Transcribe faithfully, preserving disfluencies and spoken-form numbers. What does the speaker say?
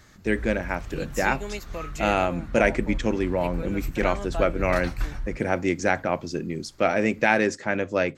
they're gonna have to adapt, um, but I could be totally wrong, and we could get off this webinar and they could have the exact opposite news. But I think that is kind of like